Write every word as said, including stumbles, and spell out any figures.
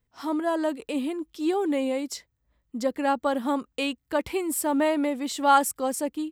हमरा लग एहन कियो नहि अछि जकरा पर हम एहि कठिन समयमे विश्वास कऽ सकी।